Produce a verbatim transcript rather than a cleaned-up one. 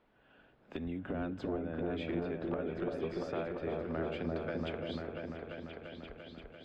The new grants were then initiated by the Bristol Society of Merchant Ventures.